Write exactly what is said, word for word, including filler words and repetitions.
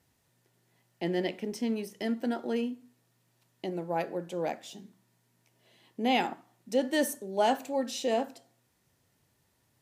And then it continues infinitely in the rightward direction. Now, did this leftward shift?